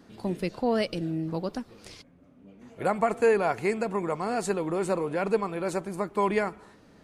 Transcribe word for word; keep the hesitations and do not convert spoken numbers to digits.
Confecode en Bogotá. Gran parte de la agenda programada se logró desarrollar de manera satisfactoria